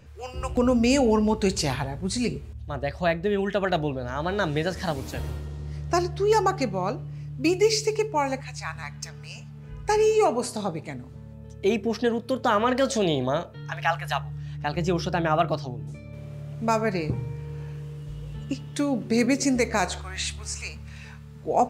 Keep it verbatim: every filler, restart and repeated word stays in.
অন্য কোনো মেয়ে ওর মতোই চেহারা, বুঝলি? মা দেখো, একদমই উল্টাপাল্টা বলবে না, আমার না মেজাজ খারাপ হচ্ছে। তাহলে তুই আমাকে বল, বিদেশ থেকে পড়ালেখা জানা একটা মেয়ে তার এই অবস্থা হবে কেন? এই প্রশ্নের উত্তর তো আমার কাছে নেই মা। আমি কালকে যাব, কালকে যে ওর সাথে আমি আবার কথা বলবো। বাবারে, একটু ভেবে চিন্তে কাজ করিস, বুঝলি?